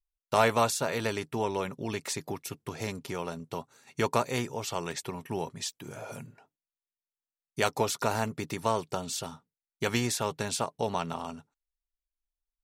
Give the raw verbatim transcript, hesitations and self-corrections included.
Taivaassa eleli tuolloin uliksi kutsuttu henkiolento, joka ei osallistunut luomistyöhön. Ja koska hän piti valtansa ja viisautensa omanaan,